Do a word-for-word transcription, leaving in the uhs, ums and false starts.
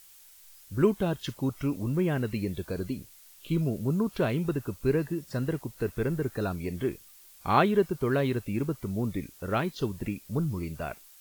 Plutarch கூற்று உண்மையானது என்று கருதி, கிமு முன்னூற்று ஐம்பதுக்குப் பிறகு சந்திரகுப்தர் பிறந்திருக்கலாம் என்று ஆயிரத்து தொள்ளாயிரத்து இருபத்து மூன்றில் ராய்சௌத்ரி முன்மொழிந்தார்.